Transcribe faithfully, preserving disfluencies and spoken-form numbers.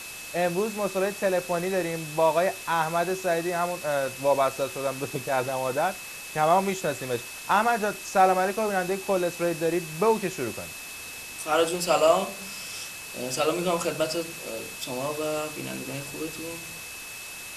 امروز مصاحبه تلفنی داریم با آقای احمد سعیدی، همون وابسته شدن به کردم عادت که همه هم میشناسیمش. احمد جان سلام علیکم، بیننده کل اسپری دارید، بگو که شروع کنید. فراد جون سلام. سلام میکنم خدمت شما و بینندگان خوبتون.